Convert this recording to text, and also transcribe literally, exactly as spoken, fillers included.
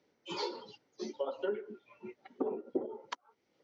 Buster.